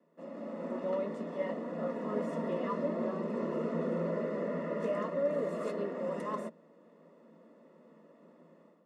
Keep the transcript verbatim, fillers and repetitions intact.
We're going to get our first gathering. Gathering is getting glass.